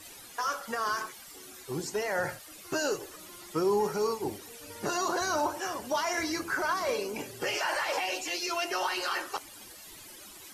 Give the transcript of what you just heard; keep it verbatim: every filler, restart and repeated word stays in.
Knock, knock. Who's there? Boo. Boo-hoo. Boo-hoo! Why are you crying? Because I hate you, you annoying unf-